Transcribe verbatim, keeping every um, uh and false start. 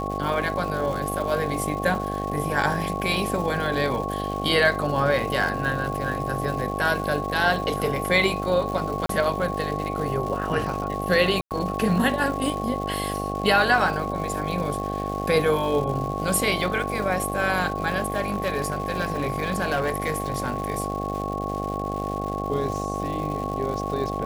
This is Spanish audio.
Ahora cuando estaba de visita decía, a ver, ¿qué hizo bueno el Evo? Y era como, a ver, ya, una nacionalización de tal, tal, tal, el teleférico, cuando paseaba por el teleférico y yo, wow, el teleférico, qué maravilla. Y hablaba, ¿no?, con mis amigos, pero no sé, yo creo que va a estar, van a estar interesantes las elecciones a la vez que estresantes. Pues sí, yo estoy esperando